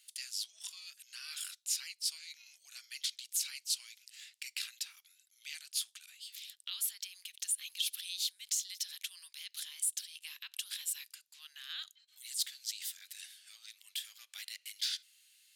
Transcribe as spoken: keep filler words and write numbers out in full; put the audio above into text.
auf der Suche nach Zeitzeugen oder Menschen, die Zeitzeugen gekannt haben. Mehr dazu gleich. Außerdem gibt es ein Gespräch mit Literaturnobelpreisträger Abdurrazak Gurnah. Und jetzt können Sie, verehrte Hörerinnen und Hörer, bei der Entsch